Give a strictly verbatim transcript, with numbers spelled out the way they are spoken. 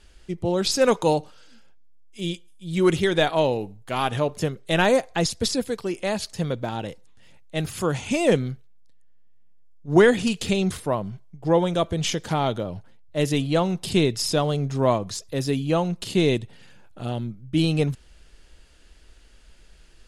people are cynical, you would hear that, oh, God helped him. And I, I specifically asked him about it. And for him, where he came from, growing up in Chicago, as a young kid selling drugs, as a young kid um, being in